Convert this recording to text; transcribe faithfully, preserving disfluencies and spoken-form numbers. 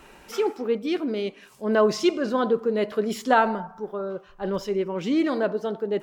Si on pourrait dire, mais on a aussi besoin de connaître l'islam pour euh, annoncer l'évangile, on a besoin de connaître